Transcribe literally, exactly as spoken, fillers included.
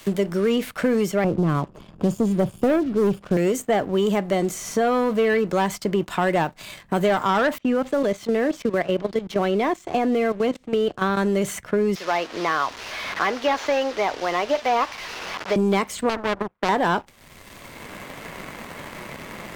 the grief cruise right now. This is the third grief cruise that we have been so very blessed to be part of. Now, there are a few of the listeners who were able to join us, and they're with me on this cruise right now. I'm guessing that when I get back, the next one will be set up.